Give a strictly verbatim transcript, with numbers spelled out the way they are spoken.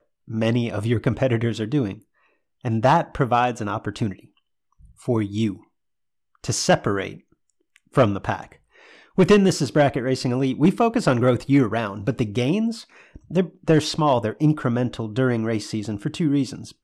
many of your competitors are doing. And that provides an opportunity for you to separate from the pack. Within This Is Bracket Racing Elite, we focus on growth year-round, but the gains, they're, they're small, they're incremental during race season for two reasons.